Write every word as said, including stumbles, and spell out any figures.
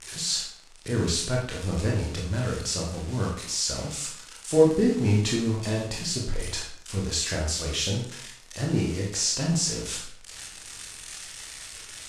irrespective of any demerits of the work itself, forbid me to anticipate for this translation any extensive